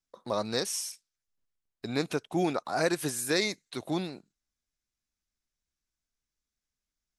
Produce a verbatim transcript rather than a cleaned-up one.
مع الناس، ان انت تكون عارف ازاي تكون